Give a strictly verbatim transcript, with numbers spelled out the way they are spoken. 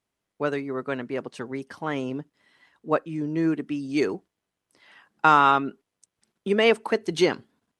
whether you were going to be able to reclaim what you knew to be you. Um, you may have quit the gym.